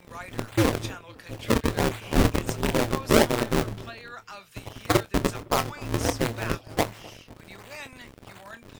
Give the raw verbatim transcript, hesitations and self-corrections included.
writer and channel contributor. It's almost like Player of the Year. There's a points battle. When you win, you earn